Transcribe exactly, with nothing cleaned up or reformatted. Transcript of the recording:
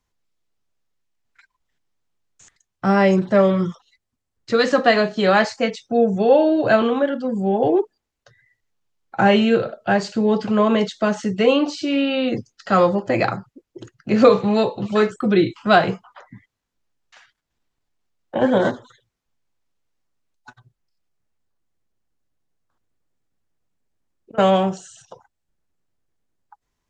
Ah, então. Deixa eu ver se eu pego aqui. Eu acho que é tipo o voo, é o número do voo. Aí eu acho que o outro nome é tipo acidente. Calma, eu vou pegar. Eu vou, vou descobrir. Vai. Aham. Nossa.